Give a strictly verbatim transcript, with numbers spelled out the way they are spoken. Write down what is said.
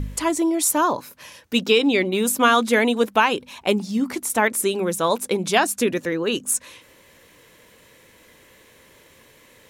yourself. Begin your new smile journey with Byte, and you could start seeing results in just two to three weeks.